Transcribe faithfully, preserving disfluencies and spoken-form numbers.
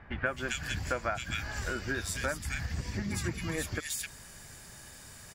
I dobrze, słowa z Czyli byśmy jeszcze